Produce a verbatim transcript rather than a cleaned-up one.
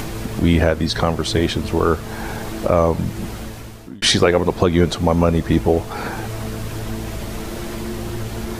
we had these conversations where um, she's like, I'm going to plug you into my money people.